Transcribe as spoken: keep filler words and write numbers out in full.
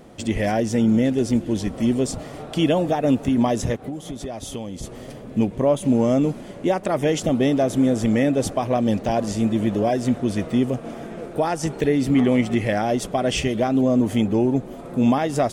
de reais em emendas impositivas que irão garantir mais recursos e ações no próximo ano e através também das minhas emendas parlamentares individuais impositivas, quase três milhões de reais para chegar no ano vindouro com mais ações.